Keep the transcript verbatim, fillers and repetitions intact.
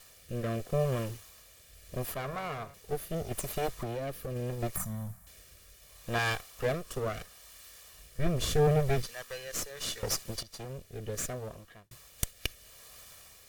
ndonko mframa ofi etifi ekuya from no beti na premtoa rim show no be gina be Celsius nchichim edosa wo nkram